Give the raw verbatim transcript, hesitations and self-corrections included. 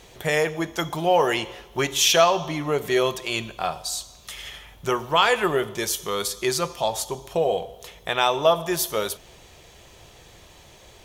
compared with the glory which shall be revealed in us. The writer of this verse is Apostle Paul, and I love this verse.